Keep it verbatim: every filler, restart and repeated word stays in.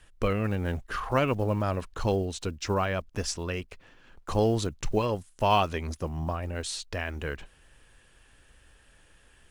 burn an incredible amount of coals to dry up this lake, coals at twelve farthings the miner's standard.